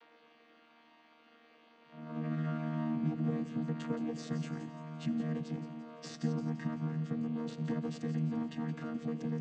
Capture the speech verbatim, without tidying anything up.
Of the twentieth century, humanity, still recovering from the most devastating military conflict in its